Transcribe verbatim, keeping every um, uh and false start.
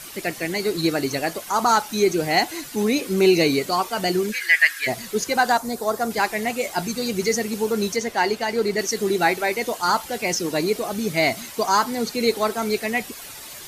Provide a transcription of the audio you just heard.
से कट करना है जो ये वाली जगह। तो अब आपकी ये जो है पूरी मिल गई है, तो आपका बैलून भी लटक गया है। उसके बाद आपने एक और काम क्या करना है कि अभी तो ये विजय सर की फोटो नीचे से काली काली और इधर से थोड़ी व्हाइट व्हाइट है, तो आपका कैसे होगा, ये तो अभी है, तो आपने उसके लिए एक और काम ये करना है,